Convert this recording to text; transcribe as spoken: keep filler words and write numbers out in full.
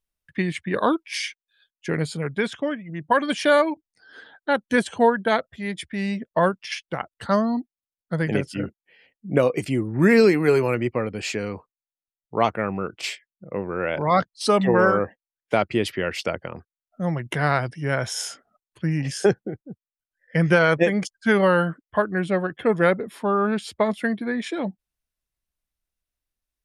P H P Arch. Join us in our Discord. You can be part of the show at discord dot p h p arch dot com. I think and that's you, it. No, if you really, really want to be part of the show, rock our merch over at rock some merch dot p h p arch dot com. Oh my God, yes. Please. And uh, it, thanks to our partners over at Code Rabbit for sponsoring today's show.